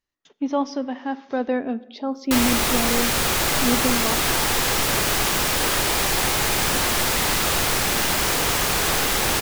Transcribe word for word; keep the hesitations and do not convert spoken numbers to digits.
He's also the half-brother of Chelsea midfielder Ruben Loftus.